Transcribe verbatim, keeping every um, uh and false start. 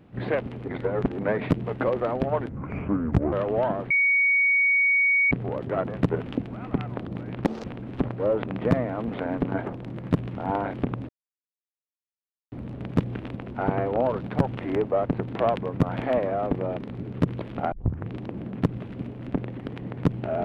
accepted the resignation because I wanted to see where I was before I got into a dozen jams, and uh, I I want to talk to you about the problem I have. Uh, I,